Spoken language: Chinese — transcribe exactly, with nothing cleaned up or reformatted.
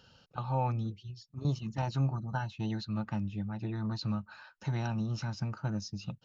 然后你平时你以前在中国读大学有什么感觉吗？就有没有什么特别让你印象深刻的事情？